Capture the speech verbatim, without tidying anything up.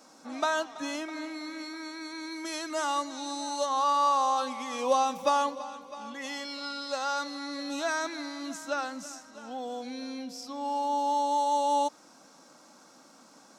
من الله وفضل لم يمسسهم سوء